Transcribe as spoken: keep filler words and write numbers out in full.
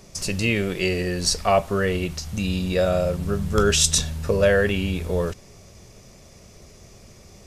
to do is operate the uh, reversed polarity or